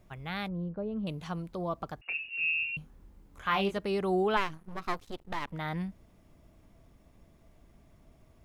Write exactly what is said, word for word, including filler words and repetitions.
ก่อนหน้านี้ก็ยังเห็นทำตัวปกติใครจะไปรู้ล่ะว่าเขาคิดแบบนั้น